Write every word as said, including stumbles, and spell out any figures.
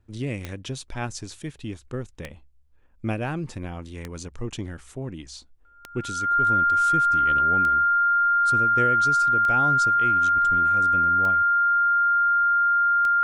Thénardier had just passed his fiftieth birthday. Madame Thénardier was approaching her forties, which is equivalent to fifty in a woman, so that there existed a balance of age between husband and wife.